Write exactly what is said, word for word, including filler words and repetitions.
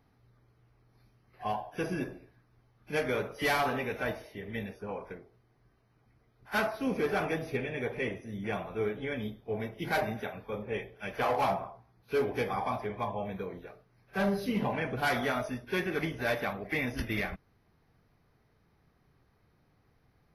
好，这是那个加的那个在前面的时候，这个，它数学上跟前面那个配是一样的，对不对？因为你我们一开始已经讲分配，呃，交换嘛，所以我可以把它放前面放后面都一样。但是系统面不太一样，是对这个例子来讲，我变成是两。